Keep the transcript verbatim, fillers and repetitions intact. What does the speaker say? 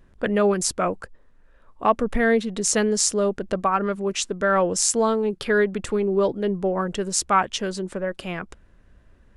but no one spoke. While preparing to descend the slope at the bottom of which the barrel was slung and carried between Wilton and Bourne to the spot chosen for their camp.